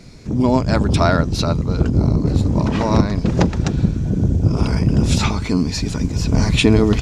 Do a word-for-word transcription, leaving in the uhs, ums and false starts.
We won't have a tire on the side of it. Uh, that's the bottom line. Alright, enough talking. Let me see if I can get some action over here.